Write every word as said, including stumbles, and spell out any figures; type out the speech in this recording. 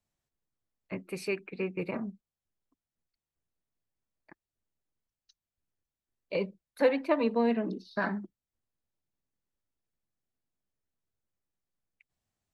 E, teşekkür ederim. E, tabii tabii, buyurun lütfen.